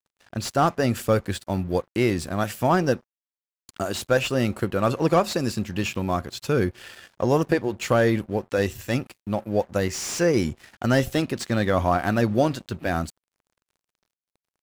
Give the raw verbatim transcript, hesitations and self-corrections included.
and start being focused on what is. And I find that, uh, especially in crypto, and I was, look, I've seen this in traditional markets too, a lot of people trade what they think, not what they see. And they think it's going to go high and they want it to bounce.